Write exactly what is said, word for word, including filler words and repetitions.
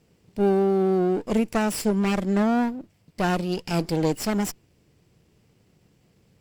Bu Rita Sumarno dari Adelaide. Sama